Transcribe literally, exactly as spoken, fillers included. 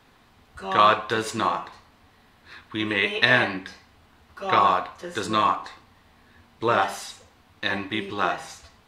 God, God does not. We may end. God does not. Bless and be blessed.